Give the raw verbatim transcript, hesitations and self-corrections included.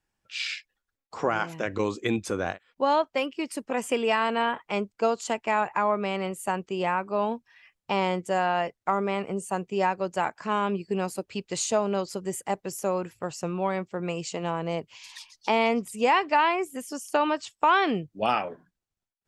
craft yeah. that goes into that. Well, thank you to Brasiliana, and go check out Our Man in Santiago and uh, our man in santiago dot com. You can also peep the show notes of this episode for some more information on it. And yeah, guys, this was so much fun. Wow.